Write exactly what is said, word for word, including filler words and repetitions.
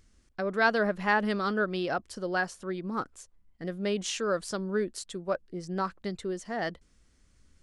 I would rather have had him under me up to the last three months, and have made sure of some roots to what is knocked into his head.